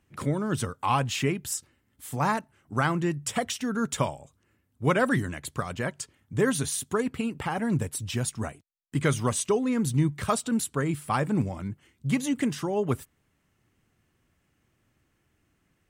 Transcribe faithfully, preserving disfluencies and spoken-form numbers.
Corners or odd shapes? Flat, rounded, textured, or tall? Whatever your next project, there's a spray paint pattern that's just right. Because Rust-Oleum's new Custom Spray five in one gives you control with...